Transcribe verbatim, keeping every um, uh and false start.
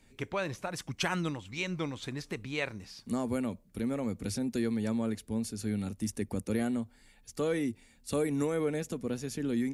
que puedan estar escuchándonos, viéndonos en este viernes? No, bueno, primero me presento, yo me llamo Alex Ponce, soy un artista ecuatoriano. Estoy, soy nuevo en esto, por así decirlo. Yo